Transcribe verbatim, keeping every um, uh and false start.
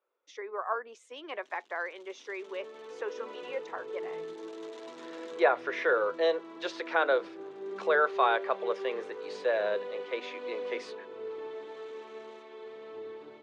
We're already seeing it affect our industry with social media targeting. Yeah, for sure. And just to kind of clarify a couple of things that you said, in case you, in case